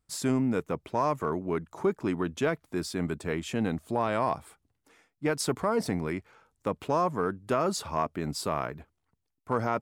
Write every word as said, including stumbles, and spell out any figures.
assumed that the plover would quickly reject this invitation and fly off. Yet surprisingly, the plover does hop inside. Perhaps